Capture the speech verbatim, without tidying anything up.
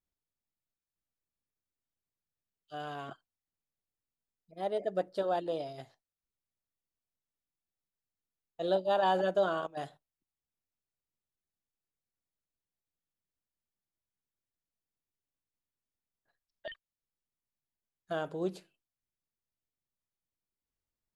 हाँ यार, ये तो बच्चों वाले हैं। हेलो का राजा तो आम है। हाँ पूछ।